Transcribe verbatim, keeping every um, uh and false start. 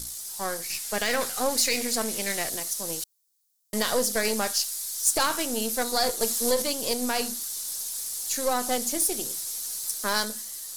harsh. But I don't, oh, strangers on the internet, an explanation. And that was very much stopping me from, like, living in my true authenticity. Um,